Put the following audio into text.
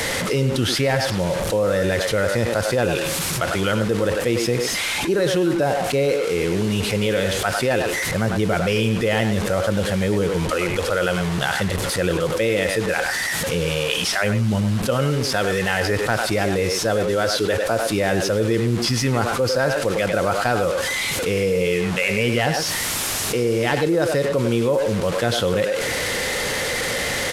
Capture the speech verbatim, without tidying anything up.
entusiasmo por la exploración espacial, particularmente por SpaceX, y resulta que eh, un ingeniero espacial, además lleva veinte años trabajando en G M V con proyectos para la Agencia Espacial Europea, etcétera, eh, y sabe un montón, sabe de naves espaciales, sabe de basura espacial, sabe de muchísimas cosas porque ha trabajado eh, en ellas, eh, ha querido hacer conmigo un podcast sobre